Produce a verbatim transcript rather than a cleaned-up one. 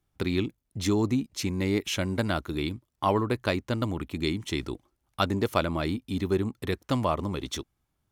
ത്രിയിൽ, ജ്യോതി ചിന്നയെ ഷണ്ഡനാക്കുകയും അവളുടെ കൈത്തണ്ട മുറിക്കുകയും ചെയ്തു, അതിന്റെ ഫലമായി ഇരുവരും രക്തം വാർന്നു മരിച്ചു.